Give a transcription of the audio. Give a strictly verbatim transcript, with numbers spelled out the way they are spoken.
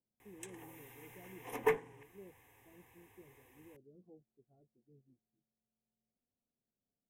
是位于美国加利福尼亚州洛杉矶县的一个人口普查指定地区。